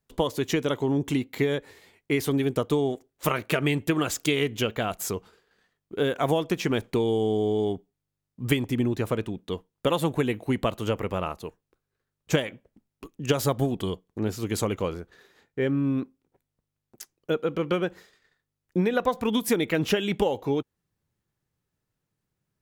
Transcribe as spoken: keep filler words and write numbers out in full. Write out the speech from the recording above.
sposto eccetera con un click e sono diventato francamente una scheggia, cazzo. Eh, a volte ci metto venti minuti a fare tutto, però sono quelle in cui parto già preparato, cioè già saputo, nel senso che so le cose. Ehm, nella post-produzione cancelli poco.